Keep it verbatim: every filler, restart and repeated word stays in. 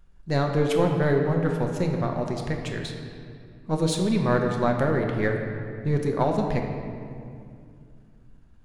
Now, there's one very wonderful thing about all these pictures. Although so many martyrs lie buried here, nearly all the pic-